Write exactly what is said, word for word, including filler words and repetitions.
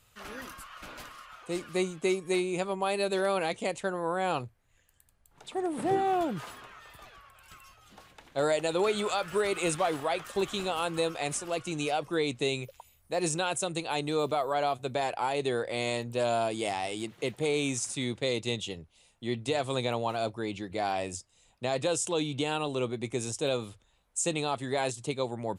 They, they, they, they have a mind of their own. I can't turn them around. Turn them around. All right, now the way you upgrade is by right-clicking on them and selecting the upgrade thing. That is not something I knew about right off the bat either, and uh, yeah, it, it pays to pay attention. You're definitely going to want to upgrade your guys. Now, it does slow you down a little bit because instead of sending off your guys to take over more